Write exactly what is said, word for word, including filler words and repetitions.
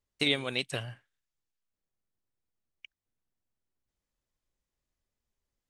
Sí, bien bonita.